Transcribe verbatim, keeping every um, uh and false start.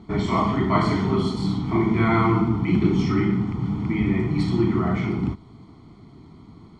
I saw three bicyclists coming down Beacon Street, being in an easterly direction.